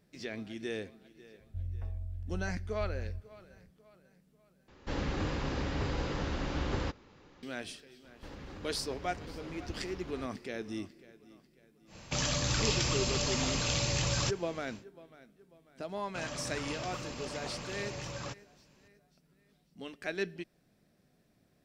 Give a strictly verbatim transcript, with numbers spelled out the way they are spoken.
جنگیده گناهکاره. باش صحبت میکنم میگه تو خیلی گناه کردی، خیلی توبه کنی، بیا با من تمام سیئات گذشته منقلب